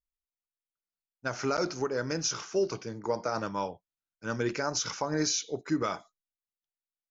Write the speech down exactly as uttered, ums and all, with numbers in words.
Naar verluidt worden er mensen gefolterd in Guantanamo, een Amerikaanse gevangenis op Cuba.